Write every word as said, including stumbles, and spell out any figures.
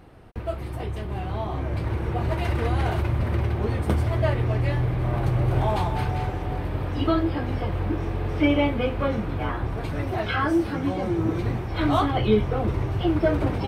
기차 있잖아요. 그거 하객은 오늘 주차한다 그랬거든. 어. 이번 정류장은 세란 네 번입니다. 다음 정류장은 삼 사 일 동 행정복지